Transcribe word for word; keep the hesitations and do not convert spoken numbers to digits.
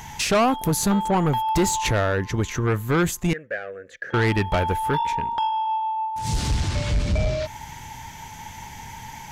Shock was some form of discharge which reversed the imbalance created by the friction.